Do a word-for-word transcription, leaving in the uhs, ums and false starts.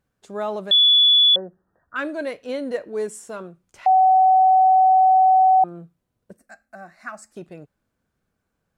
It's relevant. I'm going to end it with some um, uh, housekeeping.